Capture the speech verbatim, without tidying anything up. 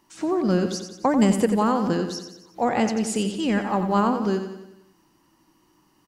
for loops, or nested while loops, or as we see here, a while loop.